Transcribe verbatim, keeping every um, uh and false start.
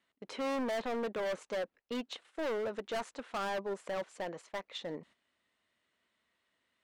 The two met on the doorstep, each full of a justifiable self-satisfaction.